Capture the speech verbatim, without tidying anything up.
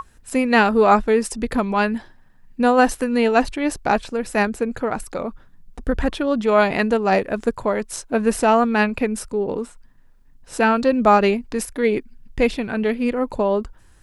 See now who offers to become one. No less than the illustrious Bachelor Samson Carrasco, the perpetual joy and delight of the courts of the Salamancan schools. Sound in body, discreet, patient under heat or cold,